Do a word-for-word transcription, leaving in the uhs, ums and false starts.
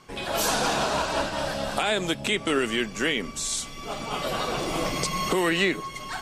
I am the keeper of your dreams. Who are you?